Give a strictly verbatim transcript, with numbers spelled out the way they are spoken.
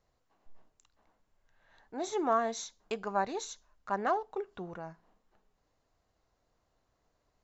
нажимаешь и говоришь канал культура